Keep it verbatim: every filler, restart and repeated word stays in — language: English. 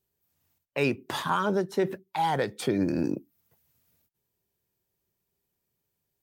a positive attitude